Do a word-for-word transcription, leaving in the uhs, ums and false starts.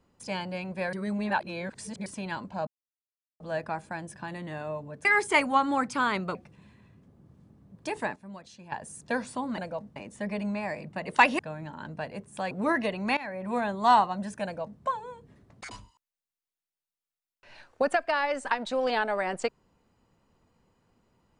standing, very roomy about you, because you're seen out in public. Our friends kind of know what's... Hear her say one more time, but different from what she has. They're soulmates. They're getting married. But if I hear going on, but it's like, we're getting married, we're in love, I'm just gonna go, boom. What's up, guys? I'm Giuliana Rancic.